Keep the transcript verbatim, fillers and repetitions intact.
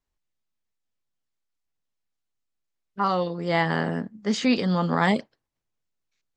Oh yeah, the shooting one, right?